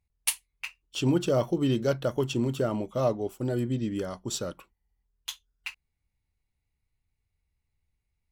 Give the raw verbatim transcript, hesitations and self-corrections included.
Kimu kyakubiri gattako kimu kya mukaaga ofuna bibiri bya kusatu.